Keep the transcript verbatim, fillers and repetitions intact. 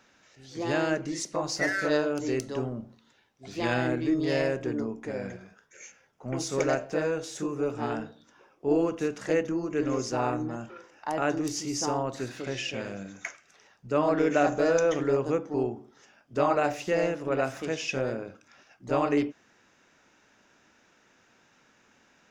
Viens, dispensateur des dons, viens, lumière de nos cœurs, consolateur souverain, hôte très doux de nos âmes, adoucissante fraîcheur. Dans le labeur, le repos, dans la fièvre, la fraîcheur, dans les